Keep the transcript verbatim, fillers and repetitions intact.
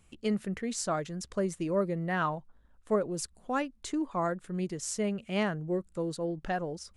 The infantry sergeant plays the organ now, for it was quite too hard for me to sing and work those old pedals.